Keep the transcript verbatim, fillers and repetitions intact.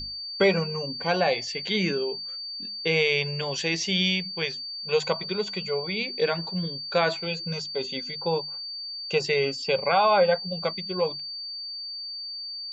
pero nunca la he seguido. Eh, no sé si, pues, los capítulos que yo vi eran como un caso en específico que se cerraba, era como un capítulo